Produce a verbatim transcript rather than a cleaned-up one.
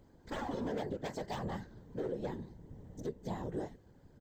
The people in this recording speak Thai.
คราวนี้ไม่อยากหยุดราชการนะดูหรือยังหยุดยาวด้วย